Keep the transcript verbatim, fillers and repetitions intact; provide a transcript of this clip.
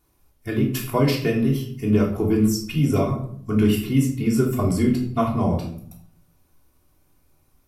Er liegt vollständig in der Provinz Pisa und durchfließt diese von Süd nach Nord.